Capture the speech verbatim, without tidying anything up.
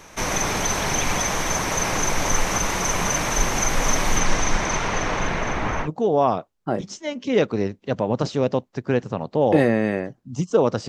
向こうは、はい。いちねん契約でやっぱ私を雇ってくれてたのと、ええ実は私